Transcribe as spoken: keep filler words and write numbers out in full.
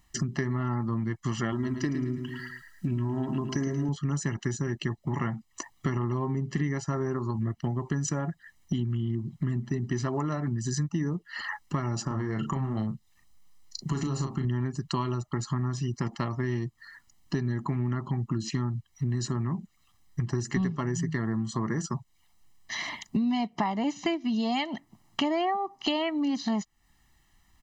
es un tema donde pues realmente n- no, no tenemos una certeza de que ocurra, pero luego me intriga saber o me pongo a pensar y mi mente empieza a volar en ese sentido para saber cómo pues las opiniones de todas las personas y tratar de tener como una conclusión en eso, ¿no? Entonces, ¿qué te parece Ujú. que hablemos sobre eso? Me parece bien. Creo que mis